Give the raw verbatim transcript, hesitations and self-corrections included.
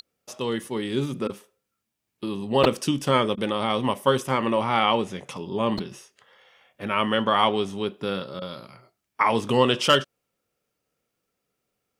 story for you. This is the it was one of two times I've been in Ohio. It was my first time in Ohio. I was in Columbus, and I remember I was with the uh, I was going to church.